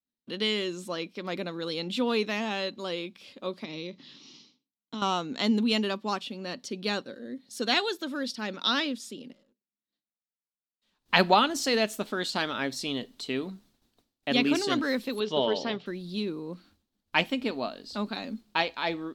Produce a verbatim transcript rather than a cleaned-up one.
it is. Like, am I gonna really enjoy that? Like, okay. Um, and we ended up watching that together. So that was the first time I've seen it. I want to say that's the first time I've seen it, too. At yeah, I couldn't remember if it was full. the first time for you. I think it was. Okay. I, I,